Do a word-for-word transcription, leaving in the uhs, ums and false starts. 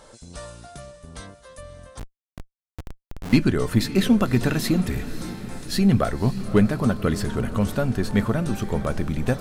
LibreOffice es un paquete reciente. Sin embargo, cuenta con actualizaciones constantes, mejorando su compatibilidad